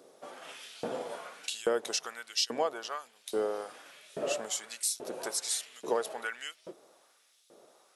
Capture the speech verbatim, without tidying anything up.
qui, euh, que je connais de chez moi déjà. Donc euh, je me suis dit que c'était peut-être ce qui me correspondait le mieux.